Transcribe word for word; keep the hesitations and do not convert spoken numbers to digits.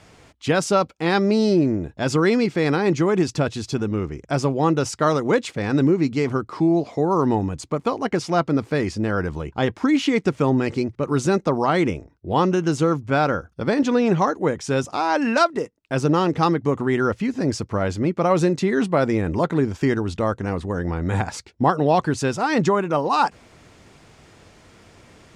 Jessup Amin. As a Raimi fan, I enjoyed his touches to the movie. As a Wanda Scarlet Witch fan, the movie gave her cool horror moments, but felt like a slap in the face narratively. I appreciate the filmmaking, but resent the writing. Wanda deserved better. Evangeline Hartwick says, I loved it. As a non-comic book reader, a few things surprised me, but I was in tears by the end. Luckily, the theater was dark and I was wearing my mask. Martin Walker says, I enjoyed it a lot.